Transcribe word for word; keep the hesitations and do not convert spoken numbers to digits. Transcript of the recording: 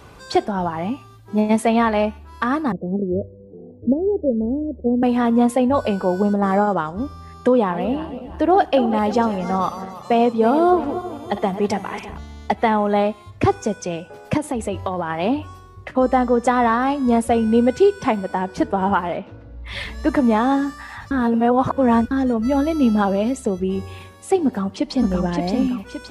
ဖြစ်သွားပါတယ်။ညံစိန်ကလည်းအားနာတယ်လို့မင်းတို့ကဘုံမိဟာညံစိန်တို့အိမ်ကိုဝင်မလာတော့ပါဘူး။တို့ရတယ်။သူတို့အိမ်သားရောက်ရင်တော့ပဲပြောဟုအတန်ပေးတတ်ပါတယ်။အတန်ကိုလည်းခက်ကြဲကြဲခက်စိတ်စိတ်អော်ပါတယ်။ထိုတန်ကိုကြားတိုင်းညံစိန်နေမထိထိုင်မသာဖြစ်သွားပါတယ်။သူခမညာအားလမဲဝါကူရန်အားလို့မျောလင့်နေမှာပဲဆိုပြီးစိတ်မကောင်းဖြစ်ဖြစ်နေပါတယ်